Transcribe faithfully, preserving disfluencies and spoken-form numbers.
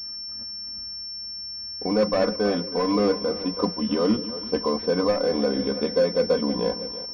Una parte del fondo de Francisco Pujol se conserva en la Biblioteca de Cataluña.